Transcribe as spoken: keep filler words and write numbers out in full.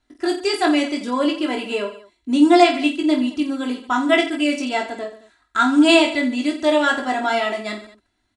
കൃത്യസമയത്ത് ജോലിക്ക് വരികയോ നിങ്ങളെ വിളിക്കുന്ന മീറ്റിങ്ങുകളിൽ പങ്കെടുക്കുകയോ ചെയ്യാത്തത് അങ്ങേയറ്റം നിരുത്തരവാദപരമായാണ് ഞാൻ